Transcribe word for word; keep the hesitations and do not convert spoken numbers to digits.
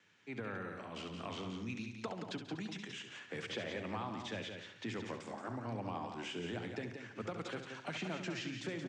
Als een, als een militante politicus heeft zij helemaal niet. Zij zei, het is ook wat warmer allemaal. Dus uh, ja, ik denk, wat dat betreft, als je nou tussen die twee